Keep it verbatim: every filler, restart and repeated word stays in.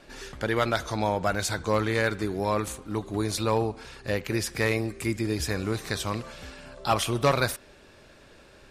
Pero hay bandas como Vanessa Collier, The Wolf, Luke Winslow, eh, Chris Kane, Katie de Saint Louis, que son absolutos referentes.